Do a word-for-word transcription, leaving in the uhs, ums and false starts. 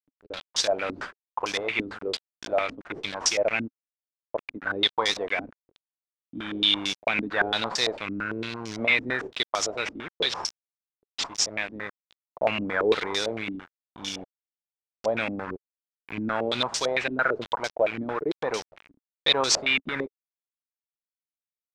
o sea, los colegios, los, las oficinas cierran porque nadie puede llegar. Y cuando ya, no sé, son meses que pasas así, pues sí se me hace como muy aburrido y, y bueno, no, no fue esa la razón por la cual me aburrí, pero, pero sí tiene